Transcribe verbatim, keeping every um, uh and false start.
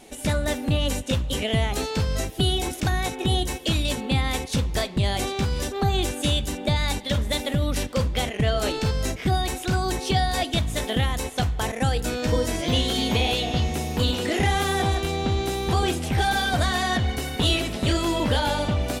Весело вместе играть, фильм смотреть или мячик гонять. Мы всегда друг за дружку горой, хоть случается драться порой. Пусть ливень и град, пусть холод